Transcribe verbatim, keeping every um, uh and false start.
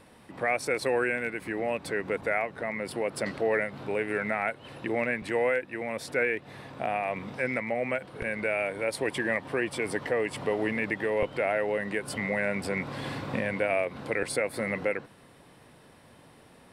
Process oriented if you want to, but the outcome is what's important, believe it or not. You want to enjoy it, you want to stay um, in the moment, and uh, that's what you're going to preach as a coach. But we need to go up to Iowa and get some wins and, and uh, put ourselves in a better